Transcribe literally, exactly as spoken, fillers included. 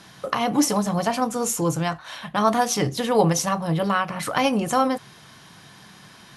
哎，不行，我想回家上厕所，怎么样？然后他其就是我们其他朋友就拉着他说，哎，你在外面。